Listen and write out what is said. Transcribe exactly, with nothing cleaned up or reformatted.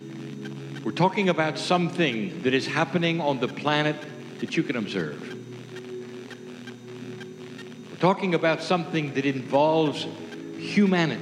We're talking about something that is happening on the planet that you can observe. We're talking about something that involves humanity.